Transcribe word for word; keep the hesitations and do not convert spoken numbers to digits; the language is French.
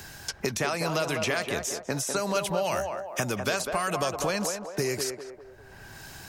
Italian leather jackets, and so much more. And the best part about Quince, they ex-